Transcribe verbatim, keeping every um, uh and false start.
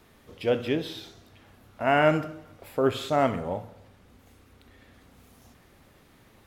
Judges and First Samuel,